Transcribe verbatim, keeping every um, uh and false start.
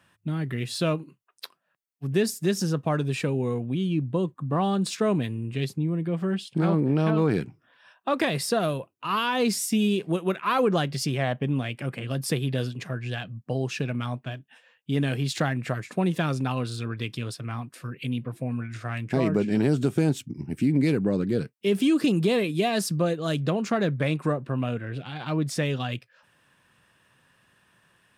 No, I agree. So this this is a part of the show where we book Braun Strowman. Jason, you want to go first? No, how, no, how? Go ahead. Okay, so I see what what I would like to see happen. Like, okay, let's say he doesn't charge that bullshit amount that, you know, he's trying to charge. twenty thousand dollars is a ridiculous amount for any performer to try and charge. Hey, but in his defense, if you can get it, brother, get it. If you can get it, yes, but like, don't try to bankrupt promoters. I, I would say like,